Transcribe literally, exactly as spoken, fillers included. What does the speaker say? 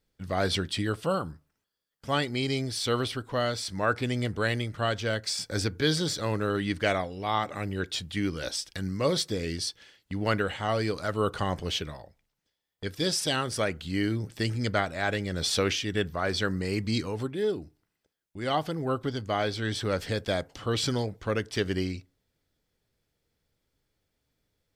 advisor to your firm. Client meetings, service requests, marketing and branding projects. As a business owner, you've got a lot on your to-do list, and most days you wonder how you'll ever accomplish it all. If this sounds like you, thinking about adding an associate advisor may be overdue. We often work with advisors who have hit that personal productivity